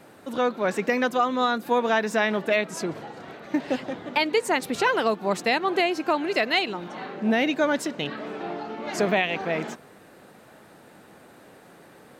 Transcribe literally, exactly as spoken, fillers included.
Rookworst. Ik denk dat we allemaal aan het voorbereiden zijn op de erwtensoep. En dit zijn speciale rookworsten, hè? Want deze komen niet uit Nederland. Nee, die komen uit Sydney. Zover ik weet.